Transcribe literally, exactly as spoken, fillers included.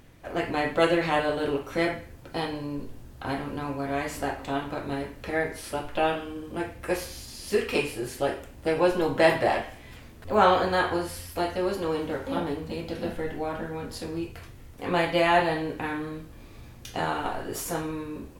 Like my brother had a little crib, and I don't know what I slept on, but my parents slept on like a suitcases. Like there was no bed bed. Well, and that was like there was no indoor plumbing. They delivered water once a week. And my dad and um, uh, some